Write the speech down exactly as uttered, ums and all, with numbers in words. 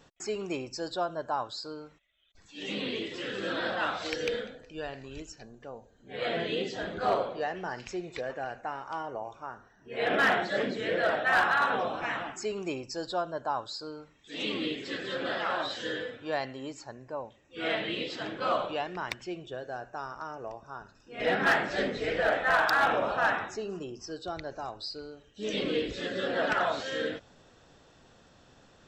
经理之尊的导师，经理至尊的导师，远离尘垢，远离尘垢，圆满正觉的大阿罗汉，圆满正觉的大阿罗汉，经理至尊的导师，经理至尊的导师，远离尘垢，远离尘垢，圆满正觉的大阿罗汉，圆满正觉的大阿罗汉，经理至尊的导师，经理至尊的导师。